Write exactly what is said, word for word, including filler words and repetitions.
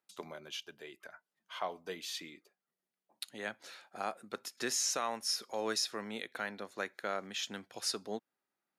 to manage the data, how they see it. Yeah, uh, but this sounds always for me a kind of like uh, Mission Impossible.